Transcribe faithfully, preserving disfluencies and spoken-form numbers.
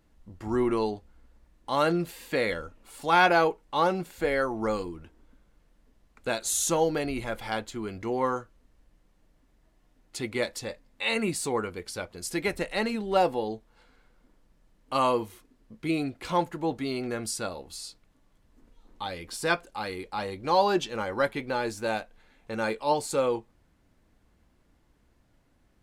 brutal, unfair, flat out unfair road that so many have had to endure to get to any sort of acceptance, to get to any level of being comfortable being themselves. I accept, I, I acknowledge, and I recognize that, and I also